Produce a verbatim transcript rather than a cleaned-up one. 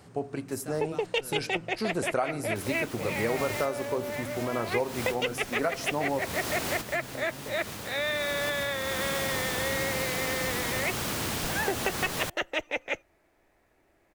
по-притеснени. Също чуждестранни звезди, като Габриел Бертан, за който ти спомена, Жорди Гомес, играчи с много...